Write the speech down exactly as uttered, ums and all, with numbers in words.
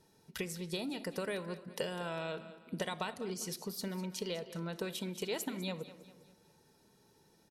произведения, которые вот э, дорабатывались искусственным интеллектом. Это очень интересно. Мне вот